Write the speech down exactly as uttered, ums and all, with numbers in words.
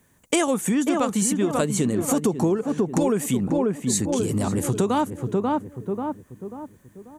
et refuse de et participer au traditionnel photocall pour le film. Ce qui énerve les photographes.